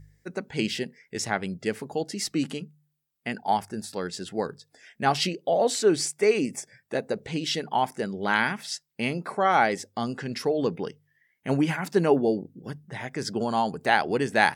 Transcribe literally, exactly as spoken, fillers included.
that the patient is having difficulty speaking and often slurs his words. Now, she also states that the patient often laughs and cries uncontrollably. And we have to know, well, what the heck is going on with that? What is that?